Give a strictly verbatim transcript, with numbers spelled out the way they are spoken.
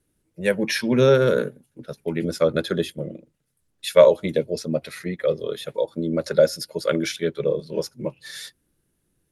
Ja gut, Schule, das Problem ist halt natürlich, man ich war auch nie der große Mathe-Freak, also ich habe auch nie Mathe-Leistungskurs angestrebt oder so was gemacht.